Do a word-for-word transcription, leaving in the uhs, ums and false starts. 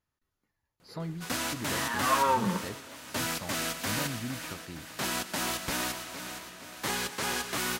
cent huit célibataires, vingt-sept, six cents, mandule surprise.